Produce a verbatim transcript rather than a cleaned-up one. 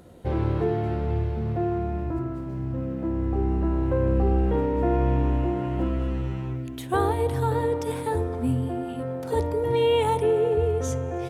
He tried hard to help me, he put me at ease.